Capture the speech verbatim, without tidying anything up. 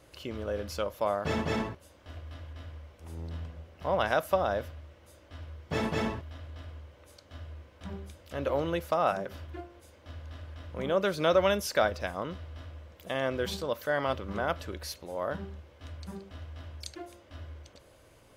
accumulated so far. Well, I have five. And only five. We know there's another one in Skytown. And there's still a fair amount of map to explore.